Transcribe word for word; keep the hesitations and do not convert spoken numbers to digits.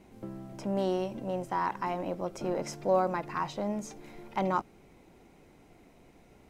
to me means that I am able to explore my passions and not